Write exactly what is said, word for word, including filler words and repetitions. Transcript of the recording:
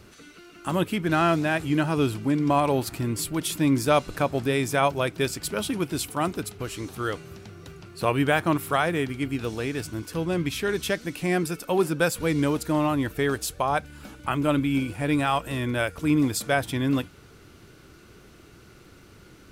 I'm going to keep an eye on that. You know how those wind models can switch things up a couple days out like this, especially with this front that's pushing through. So I'll be back on Friday to give you the latest. And until then, be sure to check the cams. That's always the best way to know what's going on in your favorite spot. I'm going to be heading out and uh, cleaning the Sebastian Inlet